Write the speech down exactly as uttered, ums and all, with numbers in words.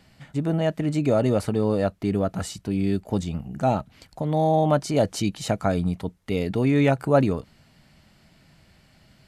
自分のやってる事業あるいはそれをやっている私という個人がこの町や地域社会にとってどういう役割を